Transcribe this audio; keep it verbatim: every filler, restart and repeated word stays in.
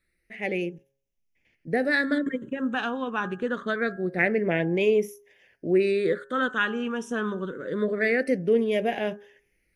حالات. ده بقى مهما كان بقى هو بعد كده خرج واتعامل مع الناس، واختلط عليه مثلا مغر- مغريات الدنيا بقى،